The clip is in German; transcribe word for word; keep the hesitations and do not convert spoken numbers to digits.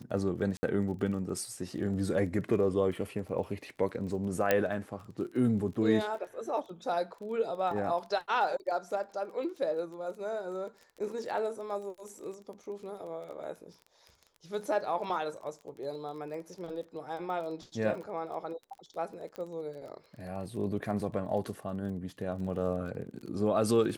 Also wenn ich da irgendwo bin und das sich irgendwie so ergibt oder so, habe ich auf jeden Fall auch richtig Bock in so einem Seil einfach so irgendwo durch. Ja, das ist auch total cool, aber Ja. auch da gab es halt dann Unfälle, sowas, ne? Also ist nicht alles immer so s- super proof, ne? Aber weiß nicht. Ich würde es halt auch mal alles ausprobieren. Man, man denkt sich, man lebt nur einmal und Ja. sterben kann man auch an der Straßenecke, so, ja. Ja, so, du kannst auch beim Autofahren irgendwie sterben oder so. Also ich